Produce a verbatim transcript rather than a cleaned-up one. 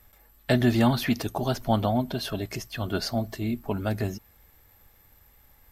Elle devient ensuite correspondante sur les questions de santé pour le magazine.